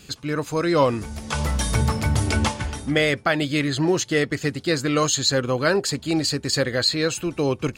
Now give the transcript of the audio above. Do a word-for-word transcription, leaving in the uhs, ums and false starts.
πληροφοριών. Με πανηγυρισμούς και επιθετικές δηλώσεις Ερντογάν ξεκίνησε τις εργασίες του το τουρκικό